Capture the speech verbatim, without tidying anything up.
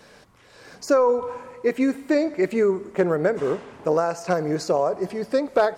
So if you think, if you can remember the last time you saw it, if you think back